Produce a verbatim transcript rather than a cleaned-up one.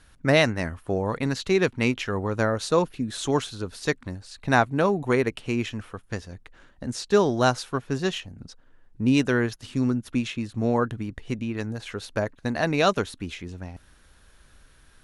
Man, therefore, in a state of nature where there are so few sources of sickness, can have no great occasion for physic, and still less for physicians. Neither is the human species more to be pitied in this respect than any other species of animal.